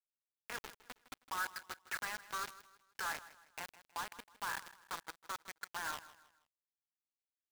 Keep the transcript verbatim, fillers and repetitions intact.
Marked with transverse stripes and slightly flat from the perfect round.